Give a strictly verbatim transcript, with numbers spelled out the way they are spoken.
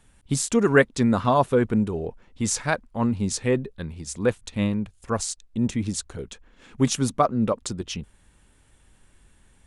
He stood erect in the half-open door, his hat on his head and his left hand thrust into his coat, which was buttoned up to the chin.